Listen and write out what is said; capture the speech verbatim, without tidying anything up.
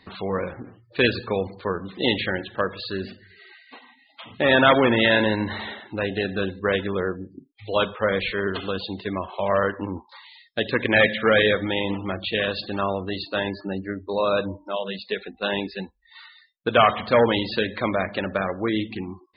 for a physical for insurance purposes. And I went in and they did the regular blood pressure, listened to my heart, and they took an x-ray of me and my chest and all of these things, and they drew blood and all these different things. And the doctor told me, he said, come back in about a week and